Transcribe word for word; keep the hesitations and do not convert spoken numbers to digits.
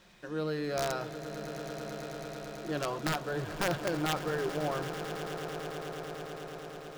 Really, uh, you know, not very, not very warm.